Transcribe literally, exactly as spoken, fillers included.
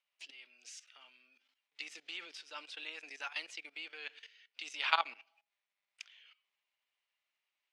Lebens, ähm, diese Bibel zusammen zu lesen, diese einzige Bibel, die sie haben.